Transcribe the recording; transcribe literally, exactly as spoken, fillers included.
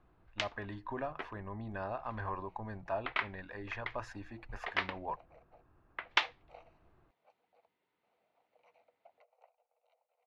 La película fue nominada a Mejor Documental en el Asia Pacific Screen Award.